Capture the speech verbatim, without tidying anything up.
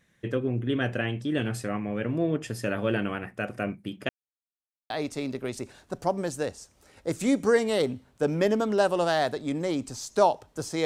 Le toca un clima tranquilo, no se va a mover mucho, o sea, las bolas no van a estar tan picadas. eighteen degrees C. The problem is this. If you bring in the minimum level of air that you need to stop the C O